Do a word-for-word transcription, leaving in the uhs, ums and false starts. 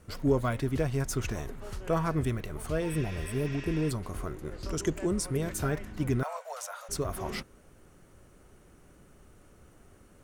Spurweite wiederherzustellen. Da haben wir mit dem Fräsen eine sehr gute Lösung gefunden. Das gibt uns mehr Zeit, die genaue Ursache zu erforschen.